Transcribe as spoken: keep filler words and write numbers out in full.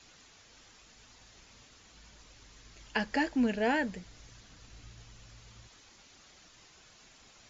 А как мы рады!